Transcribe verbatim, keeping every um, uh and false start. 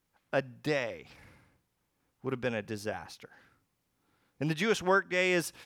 a day would have been a disaster. And the Jewish workday is